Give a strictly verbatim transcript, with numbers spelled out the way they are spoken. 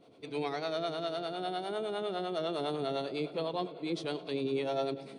دعائك رب شقيا